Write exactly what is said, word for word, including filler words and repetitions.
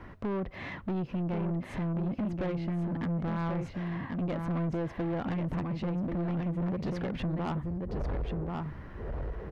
board where you can gain some inspiration and browse and get some ideas for your own packaging. The link is in the description bar.